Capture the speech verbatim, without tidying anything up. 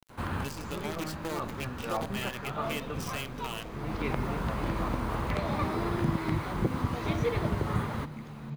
This is the only sport where we can kill a man and get paid at the same time.